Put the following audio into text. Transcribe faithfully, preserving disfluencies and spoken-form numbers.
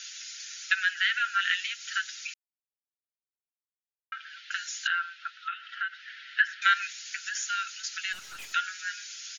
wenn man selber mal erlebt hat, wie es ähm, gebraucht hat, dass man gewisse muskuläre Verspannungen